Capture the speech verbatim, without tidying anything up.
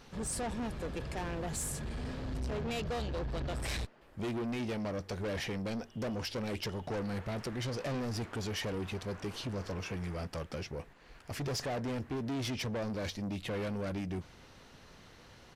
huszonhatodikán lesz, úgyhogy még gondolkodok. Végül négyen maradtak versenyben, de mostanáig csak a kormánypártok és az ellenzék közös jelöltjét vették hivatalosan nyilvántartásba. A Fidesz-ká dé en pé Dézsi Csaba Andrást indítja a januári idők.